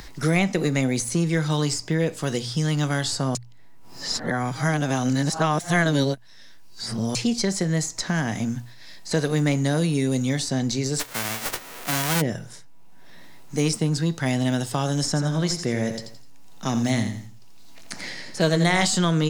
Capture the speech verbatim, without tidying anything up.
Grant that we may receive your Holy Spirit for the healing of our soul. Teach us in this time so that we may know you and your Son, Jesus Christ, and live. These things we pray in the name of the Father, and the Son, and the Holy Spirit. Amen. So the national meeting